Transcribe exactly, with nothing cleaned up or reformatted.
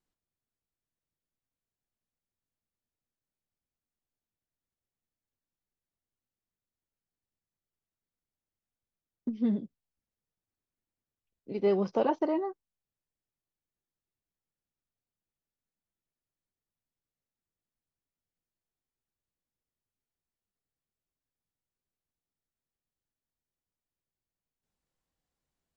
¿Y te gustó La Serena?